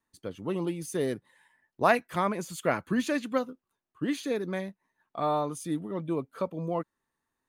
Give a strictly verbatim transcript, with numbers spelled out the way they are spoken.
special. William Lee said, like, comment, and subscribe. Appreciate you, brother. Appreciate it, man. Uh, let's see. We're going to do a couple more.